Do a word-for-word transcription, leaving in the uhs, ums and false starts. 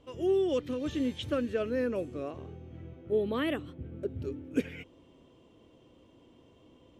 王を倒しに来たんじゃねえのか。お前らえっと